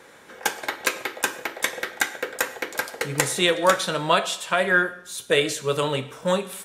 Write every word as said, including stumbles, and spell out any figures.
You can see it works in a much tighter space with only zero point